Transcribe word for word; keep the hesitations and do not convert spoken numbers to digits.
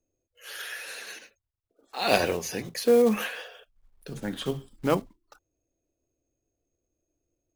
I don't think so. Don't think so. Nope.